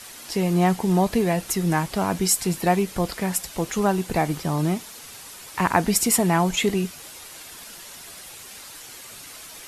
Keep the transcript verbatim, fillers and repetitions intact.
Chcete nejakú motiváciu na to, aby ste Zdravý podcast počúvali pravidelne a aby ste sa naučili